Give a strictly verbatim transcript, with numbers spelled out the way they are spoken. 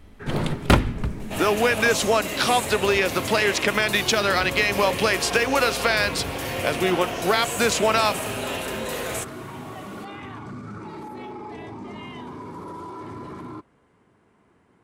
They'll win this one comfortably as the players commend each other on a game well played. Stay with us, fans, as we wrap this one up.